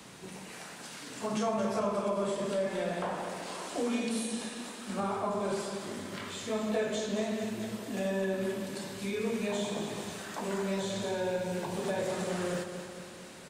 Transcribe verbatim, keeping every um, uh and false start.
Kończone całodobowość ulic na okres świąteczny i również, również tutaj